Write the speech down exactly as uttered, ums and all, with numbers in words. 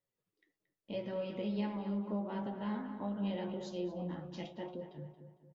Edo ideia moduko bat da hor geratu zaiguna, txertatuta.